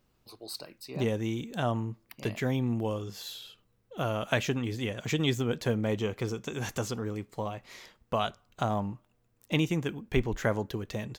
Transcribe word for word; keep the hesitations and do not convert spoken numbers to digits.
multiple states. Yeah. Yeah. The um the yeah. dream was uh I shouldn't use yeah I shouldn't use the term major because it that doesn't really apply, but um anything that people traveled to attend.